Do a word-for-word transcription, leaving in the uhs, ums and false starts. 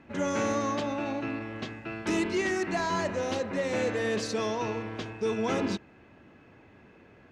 Did you die the day they sold the ones